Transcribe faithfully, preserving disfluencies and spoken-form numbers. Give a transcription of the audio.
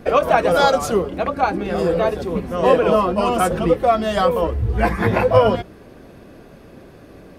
No, start the tune. Never call me, I'm start the tune. No, no, no, never call me, I'm out.